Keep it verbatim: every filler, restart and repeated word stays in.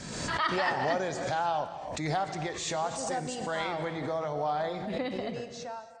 Yeah. What is P A L? Do you have to get shots in sprayed when you go to Hawaii? You need shots.